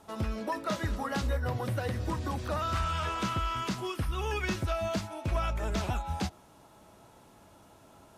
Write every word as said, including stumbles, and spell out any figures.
Mboka bivulange no musayi kuduka kusubizo kukwagala